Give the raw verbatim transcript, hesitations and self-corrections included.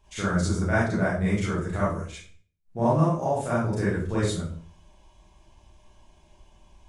insurance is the back-to-back nature of the coverage. While not all facultative placement